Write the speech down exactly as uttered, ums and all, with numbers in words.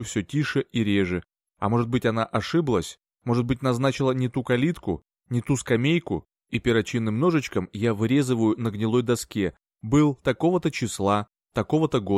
все тише и реже. А может быть, она ошиблась? Может быть, назначила не ту калитку, не ту скамейку? И перочинным ножичком я вырезываю на гнилой доске: был такого-то числа, такого-то года.